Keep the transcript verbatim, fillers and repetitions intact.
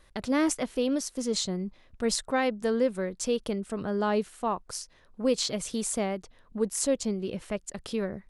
At last a famous physician prescribed the liver taken from a live fox, which, as he said, would certainly effect a cure.